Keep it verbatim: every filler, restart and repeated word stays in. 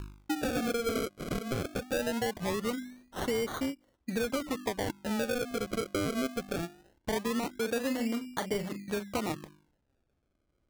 എന്റെ ധൈര്യം, ശേഷി, ദൃഢചിത്തത എന്നിവയെക്കുറിച്ച് ഓർമ്മിപ്പിക്കാൻ പ്രതിമ തുടരുമെന്നും അദ്ദേഹം വ്യക്തമാക്കി.